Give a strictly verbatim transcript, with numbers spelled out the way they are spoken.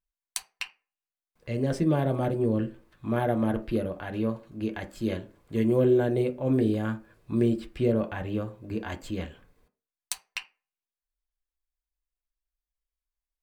E nyasi mara mar nyuol mara mar piero ariyo gi achiel, jonyuolna ne omiya mich piero ariyo gi achiel.